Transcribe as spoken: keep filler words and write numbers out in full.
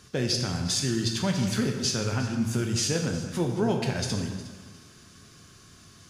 Spacetime Series twenty-three, episode one hundred thirty-seven, for broadcast on the